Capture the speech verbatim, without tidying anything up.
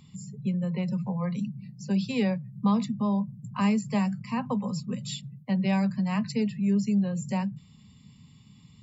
in the data forwarding. So here, multiple I stack capable switch, and they are connected using the stack